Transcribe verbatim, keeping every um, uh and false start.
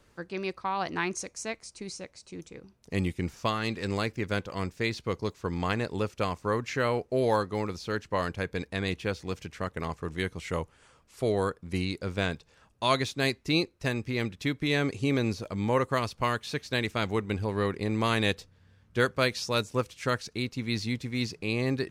or give me a call at nine six six, two six two two. And you can find and like the event on Facebook. Look for Minot Liftoff Roadshow, or go into the search bar and type in M H S Lifted Truck and Off-Road Vehicle Show for the event. August nineteenth, ten p.m. to two p.m., Heeman's Motocross Park, six ninety-five Woodman Hill Road in Minot. Dirt bikes, sleds, lifted trucks, A T Vs, U T Vs, and